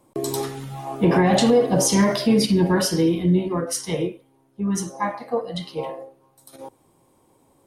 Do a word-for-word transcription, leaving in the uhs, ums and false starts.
A graduate of Syracuse University in New York State, he was a practical educator.